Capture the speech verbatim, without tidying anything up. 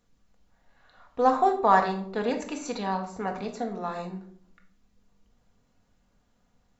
плохой парень турецкий сериал смотреть онлайн